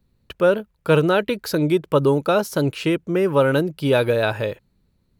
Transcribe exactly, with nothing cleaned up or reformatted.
पर कर्नाटिक संगीत पदों का संक्षेप में वर्णन किया गया है।